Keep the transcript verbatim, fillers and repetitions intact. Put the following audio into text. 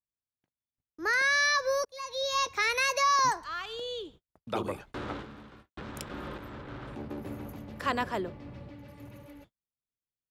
माँ भूख लगी है, खाना दो। आई। दो भैया। खाना खा लो।